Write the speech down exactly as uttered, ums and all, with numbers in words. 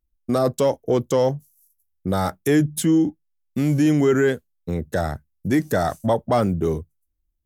na-atọ ụtọ na etu ndị nwere nkà dịka Kpakpando